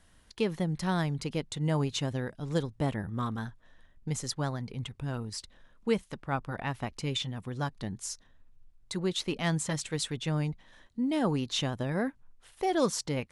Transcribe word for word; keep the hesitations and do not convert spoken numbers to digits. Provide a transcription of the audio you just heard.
"Give them time to get to know each other a little better, Mamma," Missus Welland interposed, with the proper affectation of reluctance. To which the ancestress rejoined, "Know each other? Fiddlestick!